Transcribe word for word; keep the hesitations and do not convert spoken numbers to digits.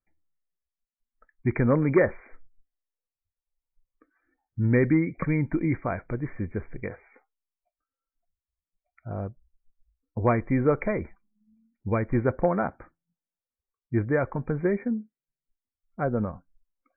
We can only guess. Maybe queen to e five, but this is just a guess. Uh, white is okay. White is a pawn up. Is there a compensation? I don't know.